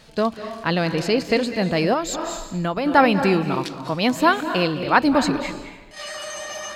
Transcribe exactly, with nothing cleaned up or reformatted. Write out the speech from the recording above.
Al noventa y seis, cero setenta y dos, noventa veintiuno. Comienza el debate imposible.